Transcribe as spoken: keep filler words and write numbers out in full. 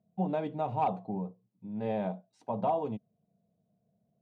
навіть на гадку не спадало